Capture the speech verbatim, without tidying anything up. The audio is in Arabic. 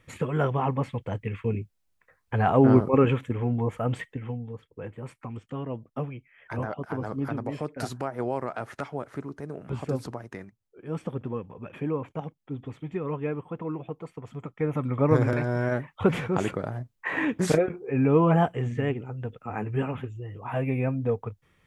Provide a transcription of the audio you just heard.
بس اقول لك بقى على البصمه بتاعت تليفوني. انا اول اه. مره شفت تليفون بوص امسك تليفون بوص بقيت يا اسطى مستغرب قوي. لو انا تحط انا بصمته انا بحط بيفتح. صباعي ورا افتحه واقفله تاني واقوم حاطط بالظبط. صباعي تاني. يا اسطى كنت ب- بقفله وافتحه بصمتي واروح جايب اخواتي اقول له حط يا اسطى بصمتك كده طب نجرب نتاكد. خد بص. عليك ولا حاجه. فاهم اللي هو لا ازاي يا جدعان ده بقى- يعني بيعرف ازاي وحاجه جامده. وكنت